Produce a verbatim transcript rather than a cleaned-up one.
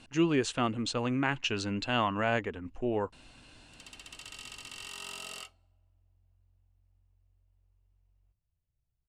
Julius found him selling matches in town, ragged and poor.